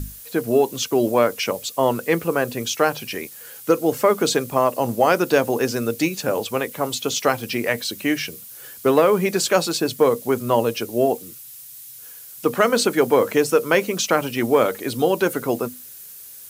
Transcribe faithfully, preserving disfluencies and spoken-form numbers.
Wharton School workshops on implementing strategy that will focus in part on why the devil is in the details when it comes to strategy execution. Below, he discusses his book With Knowledge at Wharton. The premise of your book is that making strategy work is more difficult than